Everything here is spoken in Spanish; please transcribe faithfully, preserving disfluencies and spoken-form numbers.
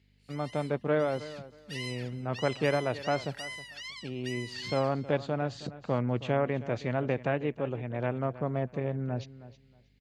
un montón de pruebas y no cualquiera las pasa. Y son personas con mucha orientación al detalle y por lo general no cometen